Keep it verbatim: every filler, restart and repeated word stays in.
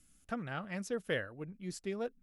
Come now, answer fair. Wouldn't you steal it?